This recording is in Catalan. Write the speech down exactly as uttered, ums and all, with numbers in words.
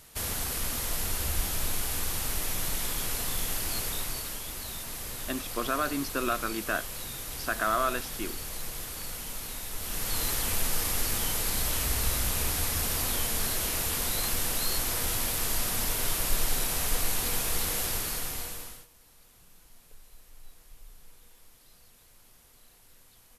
Ens posava dins de la realitat. S'acabava l'estiu.